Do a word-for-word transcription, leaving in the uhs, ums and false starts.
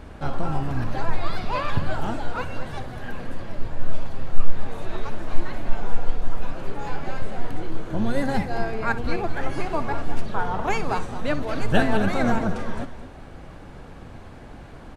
Apa mama? Hah? ¿Cómo dice? Aquí porque nos fuimos para arriba, bien bonito.